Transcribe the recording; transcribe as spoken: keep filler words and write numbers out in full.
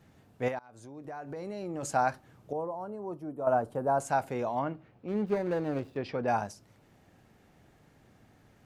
به افزود در بین این نسخ قرآنی وجود دارد که در صفحه آن این جمله نوشته شده است: